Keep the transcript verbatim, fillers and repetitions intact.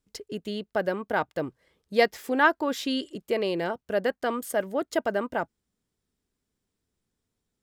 इति पदं प्राप्तम्, यत् फुनाकोशी इत्यनेन प्रदत्तं सर्वोच्चपदं प्राप्तम्।